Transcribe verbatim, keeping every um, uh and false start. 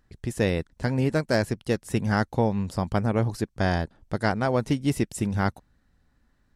พิเศษทั้งนี้ตั้งแต่สิบเจ็ดสิงหาคมสองพันห้าร้อยหกสิบแปดประกาศณวันที่ยี่สิบสิงหาคม